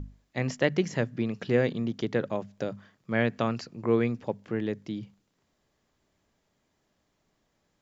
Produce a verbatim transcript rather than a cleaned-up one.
And statics have been clear indicator of the marathon's growing popularity.